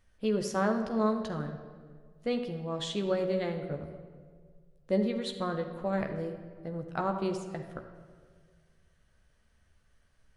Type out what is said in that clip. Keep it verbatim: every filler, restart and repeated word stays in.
He was silent a long time, thinking while she waited angrily. Then he responded quietly and with obvious effort.